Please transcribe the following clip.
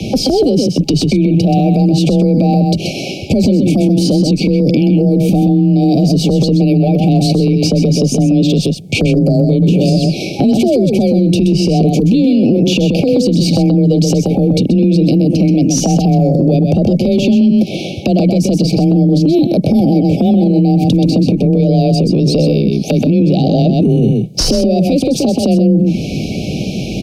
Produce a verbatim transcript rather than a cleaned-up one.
I saw this disputed tag on a story about President Trump's insecure Android phone uh, as a source of many White House leaks. I guess this thing was just pure garbage. Uh, and the story was credited to the Seattle Tribune, which uh, carries a disclaimer that says, quote, news and entertainment satire web publication. But I guess that disclaimer was not apparently prominent enough to make some people realize it was a fake news outlet. So uh, Facebook's top seller